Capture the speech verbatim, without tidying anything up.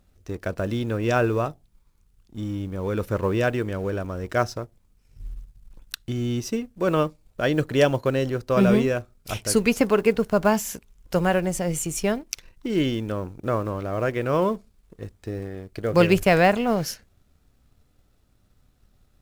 de Catalino y Alba, y mi abuelo ferroviario, mi abuela ama de casa. Y sí, bueno, ahí nos criamos con ellos toda uh-huh. la vida. Hasta ¿Supiste que... por qué tus papás tomaron esa decisión? Y no, no, no, la verdad que no. Este, creo ¿Volviste que... a verlos?